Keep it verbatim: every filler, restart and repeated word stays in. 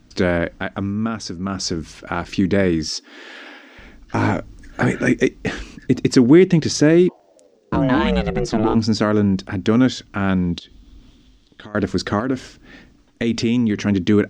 uh, a massive, massive uh, few days. Uh, I mean, like, it, it, it's a weird thing to say. Oh nine, it had been so long since Ireland had done it, and Cardiff was Cardiff. eighteen, you're trying to do it